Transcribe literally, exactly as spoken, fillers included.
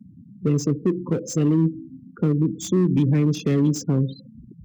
There is a food court selling Kalguksu behind Sherry's house.